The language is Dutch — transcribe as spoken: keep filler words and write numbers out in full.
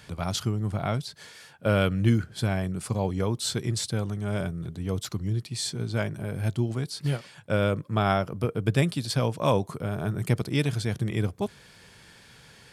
de waarschuwingen weer uit. Um, nu zijn vooral Joodse instellingen en de Joodse communities uh, zijn uh, het doelwit. Ja. Uh, maar be- bedenk je het zelf ook, uh, en ik heb het eerder gezegd in een eerdere podcast,